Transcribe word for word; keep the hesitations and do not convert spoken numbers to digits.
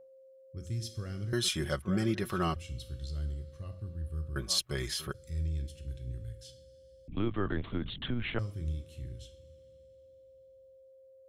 With these parameters, you have many different options for designing a proper reverberant space for any instrument in your mix. Bluebird includes two shelving E Qs.